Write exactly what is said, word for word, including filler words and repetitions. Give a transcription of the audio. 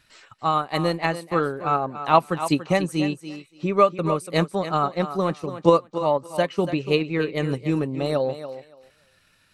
Uh, and then as for um, Alfred C. Kinsey, he wrote the most influ uh, influential book called Sexual Behavior in the Human Male.